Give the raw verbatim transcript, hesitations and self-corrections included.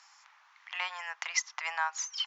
Ленина, триста двенадцать.